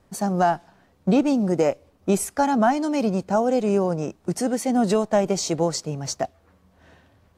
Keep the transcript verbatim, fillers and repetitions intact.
さんはリビングで椅子から前のめりに倒れるようにうつ伏せの状態で死亡していました。